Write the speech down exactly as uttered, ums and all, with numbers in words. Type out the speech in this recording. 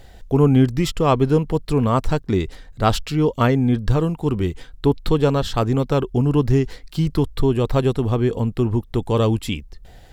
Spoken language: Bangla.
কোনও নির্দিষ্ট আবেদনপত্র না থাকলে, রাষ্ট্রীয় আইন নির্ধারণ করবে, তথ্য জানার স্বাধীনতার অনুরোধে কী তথ্য যথাযথভাবে অন্তর্ভুক্ত করা উচিত।